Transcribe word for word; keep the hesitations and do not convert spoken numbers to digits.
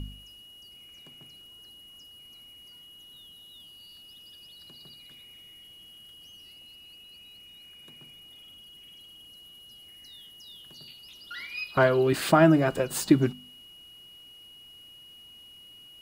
Alright, well, we finally got that stupid